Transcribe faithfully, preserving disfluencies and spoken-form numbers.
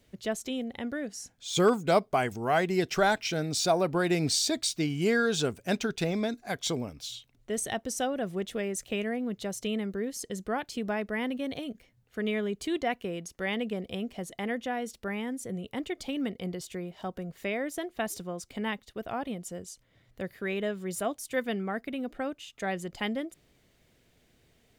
with Justine and Bruce. Served up by Variety Attractions, celebrating sixty years of entertainment excellence. This episode of Which Way is Catering with Justine and Bruce is brought to you by Brannigan Incorporated. For nearly two decades, Brannigan Incorporated has energized brands in the entertainment industry, helping fairs and festivals connect with audiences. Their creative, results-driven marketing approach drives attendance